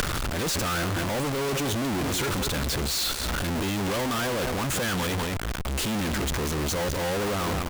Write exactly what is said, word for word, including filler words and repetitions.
By this time, all the villagers knew the circumstances, and being well nigh like one family, keen interest was the result all around.